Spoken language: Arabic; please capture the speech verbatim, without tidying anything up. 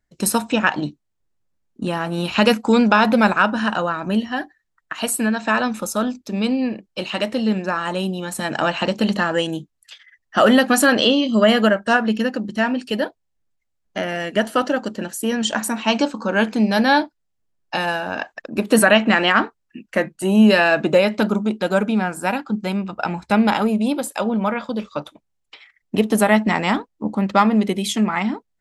تصفي عقلي. يعني حاجة تكون بعد ما ألعبها أو أعملها أحس إن أنا فعلا فصلت من الحاجات اللي مزعلاني مثلا أو الحاجات اللي تعباني. هقول لك مثلا إيه هواية جربتها قبل كده كانت بتعمل كده. آه، جت فترة كنت نفسيا مش أحسن حاجة، فقررت إن أنا آه، جبت زرعة نعناع. كانت دي آه، بداية تجربي تجاربي مع الزرع. كنت دايما ببقى مهتمة قوي بيه، بس أول مرة أخد الخطوة. جبت زرعة نعناع وكنت بعمل مديتيشن معاها.